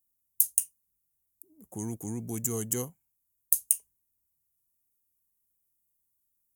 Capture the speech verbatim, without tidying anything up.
Kurukuru bojú ọjọ́.